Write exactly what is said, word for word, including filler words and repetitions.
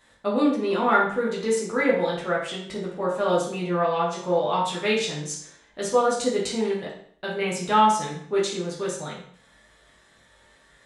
A wound in the arm proved a disagreeable interruption to the poor fellow's meteorological observations, as well as to the tune of Nancy Dawson, which he was whistling.